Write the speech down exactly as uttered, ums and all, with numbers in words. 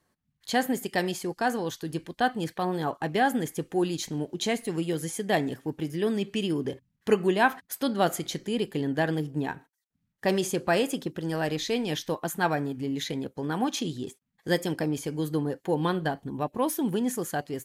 В частности, комиссия указывала, что депутат не исполнял обязанности по личному участию в ее заседаниях в определенные периоды, прогуляв сто двадцать четыре календарных дня. Комиссия по этике приняла решение, что основания для лишения полномочий есть. Затем комиссия Госдумы по мандатным вопросам вынесла соответствующее